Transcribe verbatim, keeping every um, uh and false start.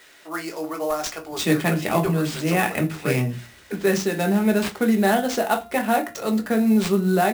Tja, kann ich auch nur sehr empfehlen. Sehr schön, dann haben wir das Kulinarische abgehakt und können so lange